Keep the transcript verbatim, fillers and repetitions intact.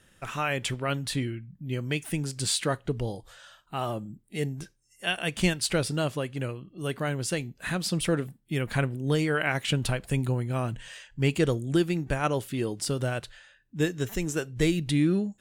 hide, to run to, you know, make things destructible. Um, and I can't stress enough, like, you know, like Ryan was saying, have some sort of, you know, kind of layer action type thing going on. Make it a living battlefield so that the the things that they do